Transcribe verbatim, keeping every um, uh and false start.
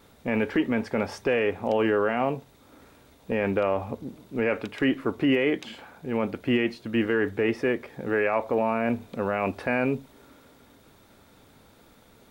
and the treatment's going to stay all year round. And uh, we have to treat for pH. You want the pH to be very basic, very alkaline, around ten.